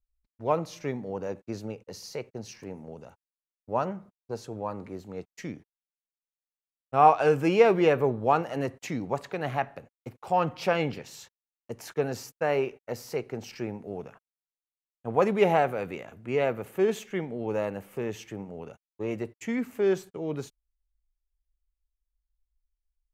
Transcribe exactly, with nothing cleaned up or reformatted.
one stream order gives me a second stream order. one plus a one gives me a two. Now, over here, we have a one and a two. What's going to happen? It can't change this. It's going to stay a second stream order. Now, what do we have over here? We have a first stream order and a first stream order, where the two first orders